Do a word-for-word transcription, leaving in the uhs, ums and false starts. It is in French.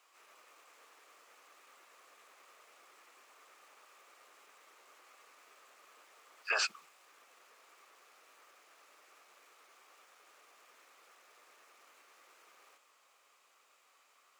C'est ça.